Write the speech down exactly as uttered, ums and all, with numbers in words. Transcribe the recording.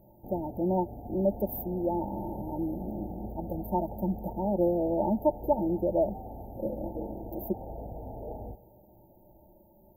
no? Mettersi a, a danzare, a cantare, anche a piangere. Eh,